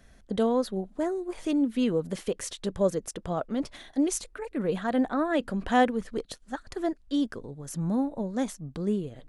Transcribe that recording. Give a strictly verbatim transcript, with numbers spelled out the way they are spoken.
The doors were well within view of the fixed deposits department, and Mister Gregory had an eye compared with which that of an eagle was more or less bleared.